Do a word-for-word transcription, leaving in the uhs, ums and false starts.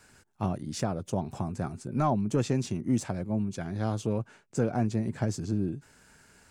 啊、呃、以下的状况这样子。那我们就先请育才来跟我们讲一下说这个案件一开始是